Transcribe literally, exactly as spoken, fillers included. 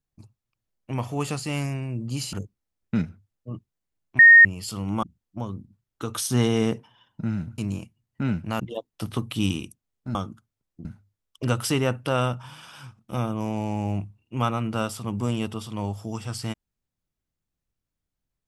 まあ、放射線技師うん。に、その、まあ、まあ、学生うん。にうん。なりやった時、うん。まあ、学生でやった、あのー学んだその分野とその放射線